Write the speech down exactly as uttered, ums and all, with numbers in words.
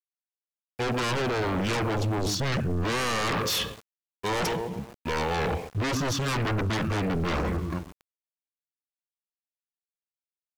Hold on, hold on. Y'all was gonna see that. Oh, no. This is him in the big number.